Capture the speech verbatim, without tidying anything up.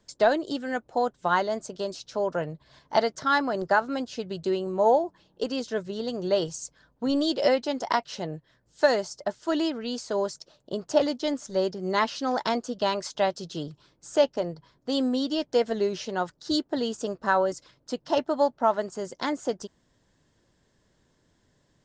don't even report violence against children. At a time when government should be doing more, it is revealing less. We need urgent action. First, a fully resourced, intelligence-led national anti-gang strategy. Second, the immediate devolution of key policing powers to capable provinces and cities.